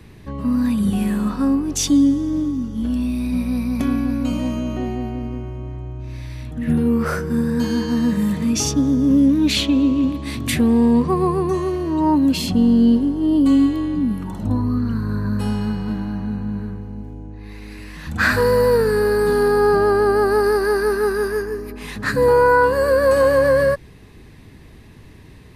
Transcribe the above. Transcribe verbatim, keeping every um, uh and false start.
我有情缘，如何心事终虚化？啊啊